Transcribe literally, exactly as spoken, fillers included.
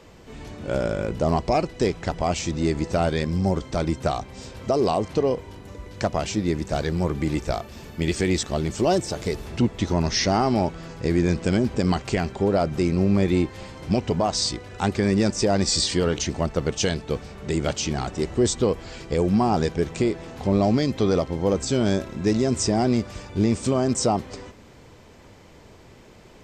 eh, da una parte capaci di evitare mortalità, dall'altro capaci di evitare morbilità. Mi riferisco all'influenza che tutti conosciamo evidentemente, ma che ancora ha dei numeri molto bassi. Anche negli anziani si sfiora il cinquanta per cento dei vaccinati, e questo è un male, perché con l'aumento della popolazione degli anziani l'influenza